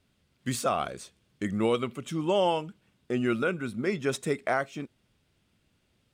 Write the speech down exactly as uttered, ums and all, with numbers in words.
Besides, ignore them for too long, and your lenders may just take action